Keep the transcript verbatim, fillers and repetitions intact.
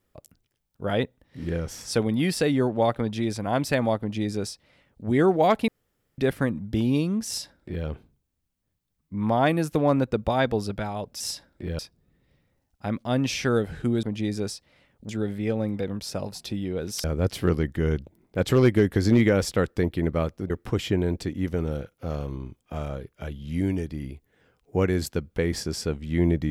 right? Yes. So when you say you're walking with Jesus and I'm saying walking with Jesus, we're walking with different beings. Yeah. Mine is the one that the Bible's about. Yeah. I'm unsure of who is with Jesus is revealing themselves to you as. Yeah, that's really good. That's really good because then you got to start thinking about they're pushing into even a um a, a unity. What is the basis of unity?